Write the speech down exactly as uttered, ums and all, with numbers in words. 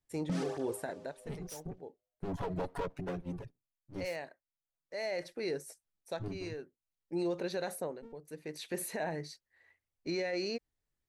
Assim, de robô, sabe? Dá pra você ver que é um robô. Um Robocop da vida. Isso. É, é, tipo isso. Só Uhum. que em outra geração, né? Com outros efeitos especiais. E aí.